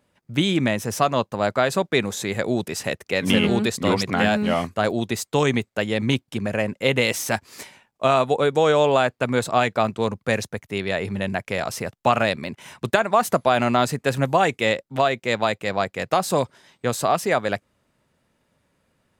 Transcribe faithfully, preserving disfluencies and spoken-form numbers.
viimein se sanottava, joka ei sopinut siihen uutishetkeen, sen niin, uutistoimittajan tai uutistoimittajien mikkimeren edessä. Voi, voi olla, että myös aika on tuonut perspektiiviä, ihminen näkee asiat paremmin. Mutta tämän vastapainona on sitten semmoinen vaikea, vaikea, vaikea, vaikea taso, jossa asia on vielä